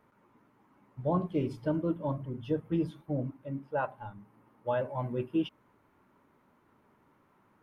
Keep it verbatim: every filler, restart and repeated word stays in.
Bonnke stumbled onto Jeffrey's home in Clapham while on vacation.